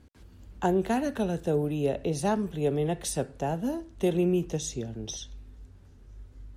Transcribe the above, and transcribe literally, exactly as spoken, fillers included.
Encara que la teoria és àmpliament acceptada, té limitacions.